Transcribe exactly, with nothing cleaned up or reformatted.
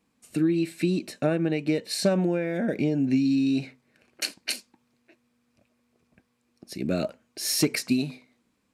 three feet, I'm going to get somewhere in the, let's see, about sixty